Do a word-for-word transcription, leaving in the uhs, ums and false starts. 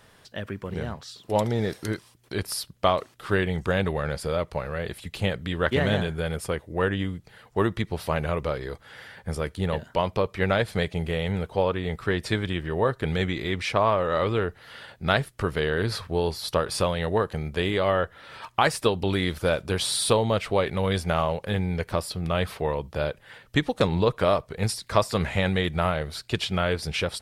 everybody yeah. else. Well, I mean, it, it it's about creating brand awareness at that point, right? If you can't be recommended, yeah, yeah. then it's like, where do you, where do people find out about you? And it's like, you know, yeah. bump up your knife making game, the quality and creativity of your work, and maybe Abe Shaw or other knife purveyors will start selling your work. And they are, I still believe that there's so much white noise now in the custom knife world that people can look up inst- custom handmade knives, kitchen knives and chef's